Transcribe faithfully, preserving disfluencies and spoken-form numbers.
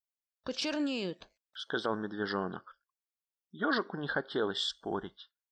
почернеют, — сказал медвежонок. Ежику не хотелось спорить.